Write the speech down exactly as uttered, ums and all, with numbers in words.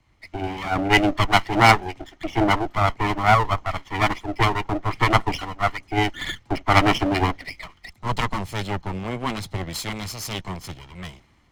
Y a nivel internacional, de que se fixe na ruta a pé da auga para chegar a Santiago de Compostela, pois a verdade que pois para nós é moi gratificante. Otro concello con moi buenas previsiones es el Concello de Mei.